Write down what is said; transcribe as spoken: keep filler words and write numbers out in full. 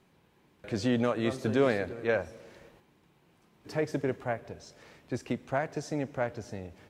Because you're not used to doing it, yeah. It takes a bit of practice. Just keep practicing and practicing.